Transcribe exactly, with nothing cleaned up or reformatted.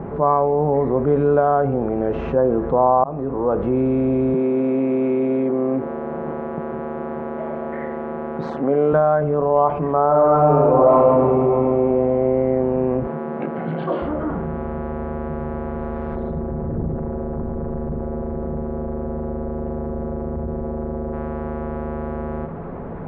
فأعوذ بالله من الشيطان الرجيم بسم الله الرحمن الرحيم